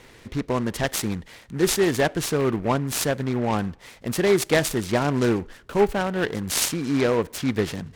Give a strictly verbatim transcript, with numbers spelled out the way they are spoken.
people in the tech scene. This is episode one seventy-one, and today's guest is Yan Liu, co-founder and C E O of TVision.